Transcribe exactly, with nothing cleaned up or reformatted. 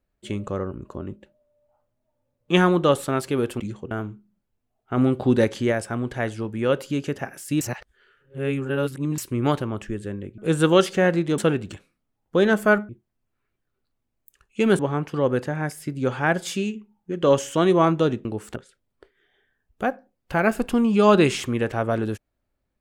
که این کارا رو میکنید. این همون داستان است که بهتون دیگه خودم همون کودکی است، همون تجربیاتیه که تأثیر لازم تصمیمات ما توی زندگی. ازدواج کردید یا سال دیگه با این نفر یه مثل با هم تو رابطه هستید یا هر چی، یه داستانی با هم دارید گفتم، بعد طرفتون یادش میره تولدش